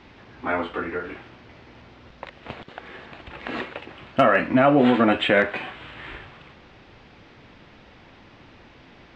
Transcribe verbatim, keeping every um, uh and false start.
Mine was pretty dirty. Alright, now what we're going to check